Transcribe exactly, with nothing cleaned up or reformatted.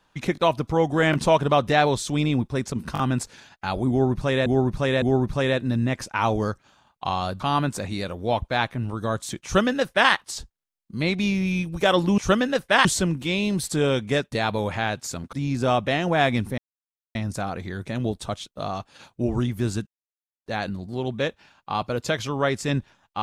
We kicked off the program talking about Dabo Swinney. We played some comments. Uh, we will replay that. We'll replay that. We'll replay that in the next hour. Uh, comments that he had to walk back in regards to trimming the fats. Maybe we got to lose trimming the fats. Some games to get. Dabo had some these uh, bandwagon fans out of here. Again, we'll touch. Uh, we'll revisit that in a little bit. Uh, but a texter writes in.